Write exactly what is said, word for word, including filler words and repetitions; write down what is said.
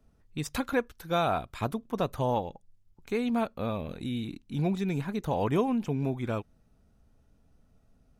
이 스타크래프트가 바둑보다 더 게임 어, 이 인공지능이 하기 더 어려운 종목이라고.